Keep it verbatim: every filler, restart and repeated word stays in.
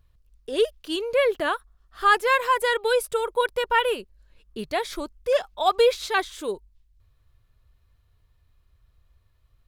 এই কিন্ডেলটা হাজার হাজার বই স্টোর করতে পারে। এটা সত্যিই অবিশ্বাস্য!